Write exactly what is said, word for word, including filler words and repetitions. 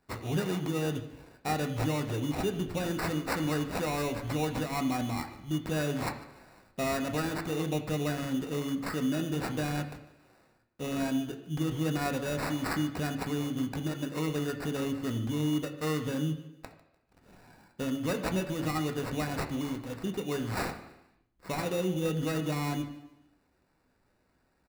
really good out of Georgia. We should be playing some, some Ray Charles, Georgia on my mind, because uh, Nebraska able to land a tremendous back and get him out of S E C country. The commitment earlier today from Gabe Ervin. And Greg Smith was on with us last week. I think it was Friday we had Greg on.